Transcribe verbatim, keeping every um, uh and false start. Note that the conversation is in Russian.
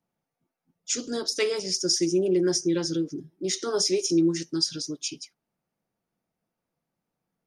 Чудные обстоятельства соединили нас неразрывно. Ничто на свете не может нас разлучить.